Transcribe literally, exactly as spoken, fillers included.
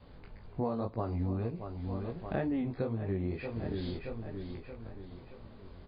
one upon U L and income radiation.